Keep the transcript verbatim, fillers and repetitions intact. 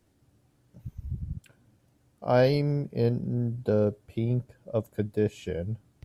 I'm in the pink of condition.